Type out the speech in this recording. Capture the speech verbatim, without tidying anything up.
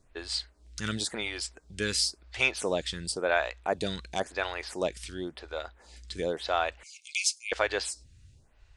and I'm just going to use this paint selection so that I, I don't accidentally select through to the to the other side. Basically, if I just